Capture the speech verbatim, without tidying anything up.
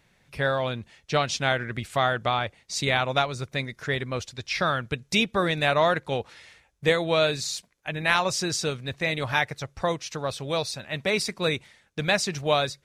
Carroll and John Schneider to be fired by Seattle. That was the thing that created most of the churn. But deeper in that article, there was an analysis of Nathaniel Hackett's approach to Russell Wilson. And basically, the message was